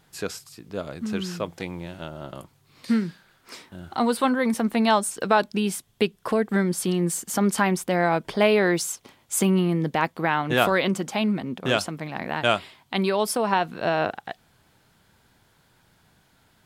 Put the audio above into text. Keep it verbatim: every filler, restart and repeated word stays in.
It's just yeah, it's, mm. there's something. Uh, hmm. Yeah. I was wondering something else about these big courtroom scenes. Sometimes there are players singing in the background yeah. for entertainment or yeah. something like that. Yeah. And you also have uh,